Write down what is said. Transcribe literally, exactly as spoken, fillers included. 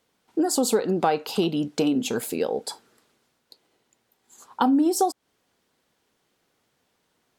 And this was written by Katie Dangerfield. A measles